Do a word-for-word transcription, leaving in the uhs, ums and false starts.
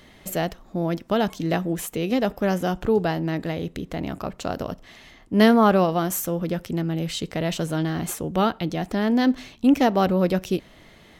érzed, hogy valaki lehúz téged, akkor azzal próbáld meg leépíteni a kapcsolatot. Nem arról van szó, hogy aki nem elég sikeres, azzal ne állj szóba, egyáltalán nem. Inkább arról, hogy aki